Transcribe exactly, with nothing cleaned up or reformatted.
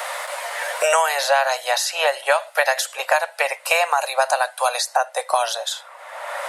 No és ara i ací el lloc per a explicar per què hem arribat a l'actual estat de coses.